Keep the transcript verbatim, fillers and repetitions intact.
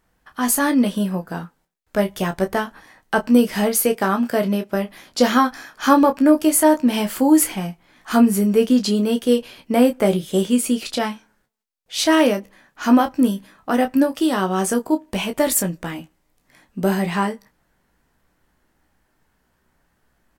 आसान नहीं होगा, पर क्या पता अपने घर से काम करने पर, जहाँ हम अपनों के साथ महफूज हैं, हम जिंदगी जीने के नए तरीके ही सीख जाएं। शायद हम अपनी और अपनों की आवाज़ों को बेहतर सुन पाएं। बहरहाल